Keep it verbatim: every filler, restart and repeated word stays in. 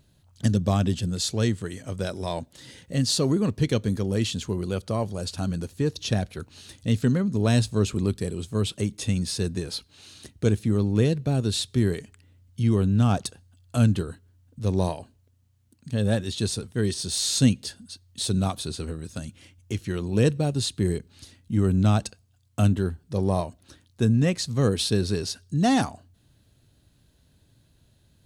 and the bondage and the slavery of that law. And so we're going to pick up in Galatians where we left off last time in the fifth chapter. And if you remember the last verse we looked at, it was verse eighteen said this, "But if you are led by the Spirit, you are not under the law." Okay, that is just a very succinct synopsis of everything. If you're led by the Spirit, you are not under the law. The next verse says this, "Now,